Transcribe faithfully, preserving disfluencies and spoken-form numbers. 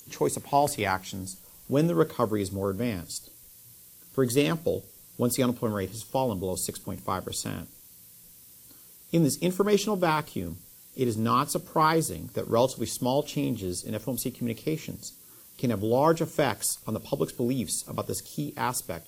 choice of policy actions when the recovery is more advanced. For example, once the unemployment rate has fallen below six point five percent. In this informational vacuum, it is not surprising that relatively small changes in F O M C communications can have large effects on the public's beliefs about this key aspect